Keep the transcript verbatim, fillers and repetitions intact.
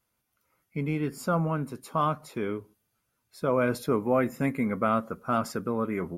He needed someone to talk to so as to avoid thinking about the possibility of